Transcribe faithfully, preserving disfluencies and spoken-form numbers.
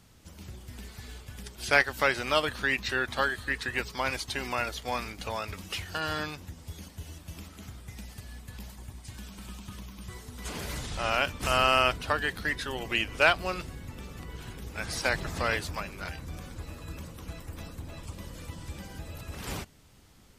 Sacrifice another creature. Target creature gets minus two, minus one until end of turn. Alright, uh, target creature will be that one. I sacrifice my knight.